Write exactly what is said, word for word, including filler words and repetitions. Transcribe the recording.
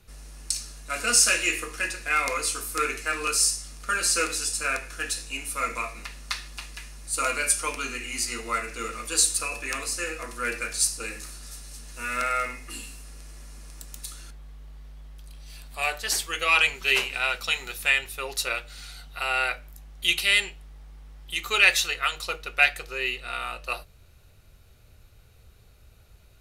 Now it does say here for printer hours, refer to Catalyst's Printer Services tab, Printer Info button. So that's probably the easier way to do it. I'll just tell, be honest there, I've read that just there. Um, uh, just regarding the uh, cleaning the fan filter, uh, you can, you could actually unclip the back of the uh, the